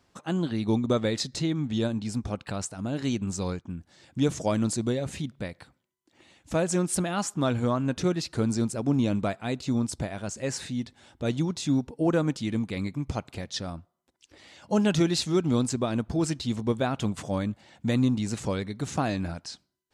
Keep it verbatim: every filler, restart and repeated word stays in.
Anregungen, über welche Themen wir in diesem Podcast einmal reden sollten. Wir freuen uns über Ihr Feedback. Falls Sie uns zum ersten Mal hören, natürlich können Sie uns abonnieren bei iTunes, per R S S-Feed, bei YouTube oder mit jedem gängigen Podcatcher. Und natürlich würden wir uns über eine positive Bewertung freuen, wenn Ihnen diese Folge gefallen hat.